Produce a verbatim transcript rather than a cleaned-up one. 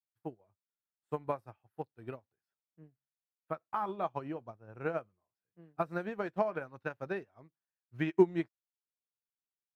få som bara så här, har fått det gratis. Mm. För att alla har jobbat röven av sig. Mm. Alltså när vi var i Italien och träffade dig, vi umgick